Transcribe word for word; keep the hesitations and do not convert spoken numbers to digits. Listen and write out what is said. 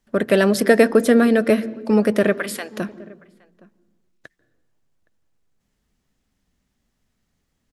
Porque la música que escuchas imagino que es como que te representa.